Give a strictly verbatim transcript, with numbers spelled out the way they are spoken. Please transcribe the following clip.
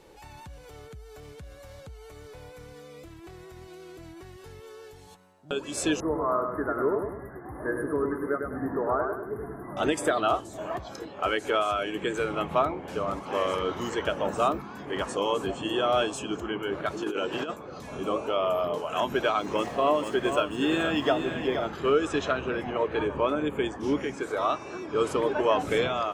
Du séjour à Piedano, c'est toujours une découverte du littoral. En externat, avec euh, une quinzaine d'enfants qui ont entre douze et quatorze ans, des garçons, des filles, issus de tous les quartiers de la ville. Et donc euh, voilà, on fait des rencontres, on se fait des amis, ils gardent du lien entre eux, ils s'échangent les numéros de téléphone, les Facebook, et cetera. Et on se retrouve après. Euh